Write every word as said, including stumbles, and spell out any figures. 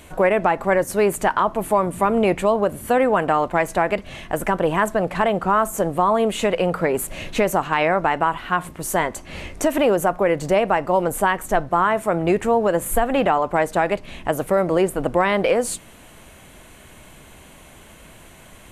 Graded by Credit Suisse to outperform from neutral with a thirty-one dollar price target, as the company has been cutting costs and volume should increase. Shares are higher by about half a percent. Tiffany was upgraded today by Goldman Sachs to buy from neutral with a seventy dollar price target, as the firm believes that the brand is